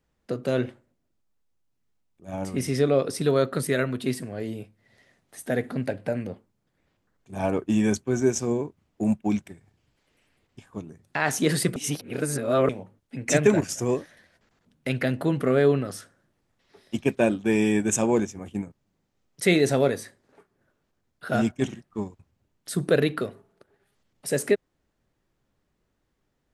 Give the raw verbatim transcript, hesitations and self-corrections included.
Total. Sí, Claro, sí, sí lo, sí lo voy a considerar muchísimo. Ahí te estaré contactando. claro. Y después de eso, un pulque. Híjole. Ah, sí, eso sí, sí, mi reservador. Me ¿Sí te encanta. gustó? En Cancún probé unos. ¿Y qué tal? De, de sabores, imagino. Sí, de sabores. Oye, Ajá. qué rico. Súper rico. O sea, es que